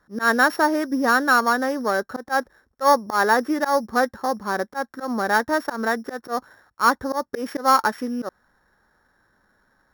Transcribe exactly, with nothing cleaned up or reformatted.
नानासाहेब ह्या नावानय वळखतात तो बालाजीराव भट हो भारतातलो मराठा साम्राज्याचो आठवो पेशवा आशिल्लो.